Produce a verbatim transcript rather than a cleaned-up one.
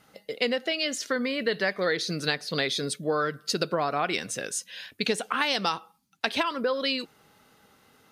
And the thing is, for me, the declarations and explanations were to the broad audiences, because I am a accountability